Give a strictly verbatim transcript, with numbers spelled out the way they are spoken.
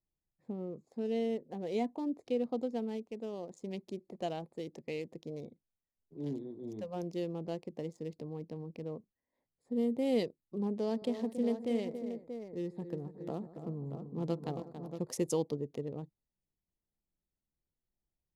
そう、それ、あの、エアコンつけるほどじゃないけど、締め切ってたら暑いとかいう時にうんうんうん。一晩中窓開けたりする人も多いと思うけど、それで窓開け始めてうるさくなった、その窓から直接音出てるわ